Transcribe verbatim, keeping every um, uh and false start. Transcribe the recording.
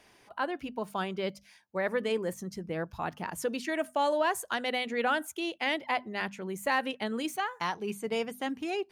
Other people find it wherever they listen to their podcast. So be sure to follow us. I'm at Andrea Donsky and at Naturally Savvy. And Lisa? At Lisa Davis, M P H.